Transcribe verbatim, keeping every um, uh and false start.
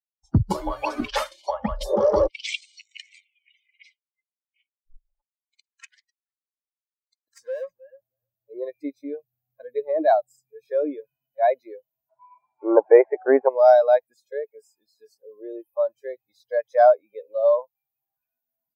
I'm going to teach you how to do handouts. To show you, guide you. And the basic reason why I like this trick is it's just a really fun trick. You stretch out, you get low,